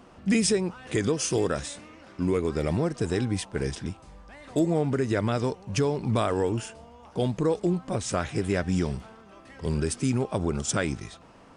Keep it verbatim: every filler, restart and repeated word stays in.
Dicen que dos horas luego de la muerte de Elvis Presley, un hombre llamado John Burroughs compró un pasaje de avión con destino a Buenos Aires.